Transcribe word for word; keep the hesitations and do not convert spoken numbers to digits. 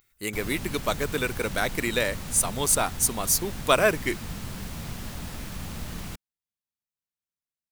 எங்க வீட்டுக்கு பக்கத்துல இருக்கிற பேக்கரியில சமோசா சும்மா சூப்பரா இருக்கு.